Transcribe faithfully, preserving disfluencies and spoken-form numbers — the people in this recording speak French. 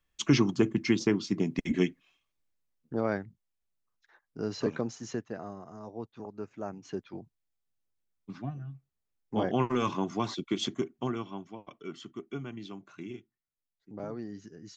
ce que je voudrais que tu essaies aussi d'intégrer. Ouais. Euh, c'est voilà. Comme si c'était un, un retour de flamme, c'est tout. Voilà. Ouais. On, on leur renvoie ce que, ce que, on leur renvoie euh, ce que eux-mêmes ils ont créé. Bah oui, ils, ils